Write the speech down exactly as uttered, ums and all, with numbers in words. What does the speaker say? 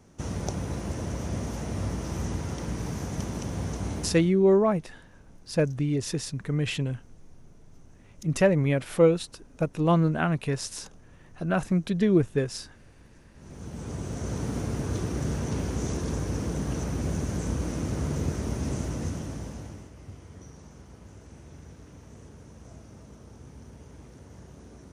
"So you were right," said the Assistant Commissioner, "in telling me at first that the London anarchists had nothing to do with this."